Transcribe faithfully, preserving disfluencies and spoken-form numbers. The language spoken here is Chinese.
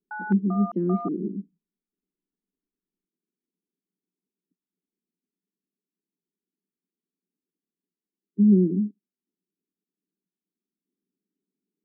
通常会加什么呢？嗯。